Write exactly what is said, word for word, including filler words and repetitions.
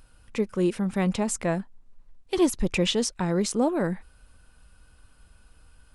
Strictly from Francesca. It is Patricia's iris lower.